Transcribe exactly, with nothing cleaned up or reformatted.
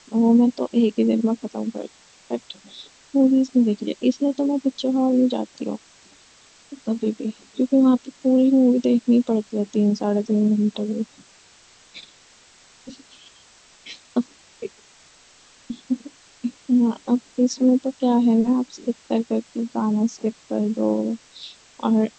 वो मैं तो एक ही दिन में खत्म कर बट मूवीज नहीं देखी है, इसलिए तो मैं पिक्चर हॉल नहीं जाती हूँ कभी भी, क्योंकि वहाँ पे पूरी मूवी देखनी पड़ती है तीन साढ़े तीन घंटे की। हाँ, अब इसमें तो क्या है ना, आप स्किप कर करके गाना स्किप कर दो और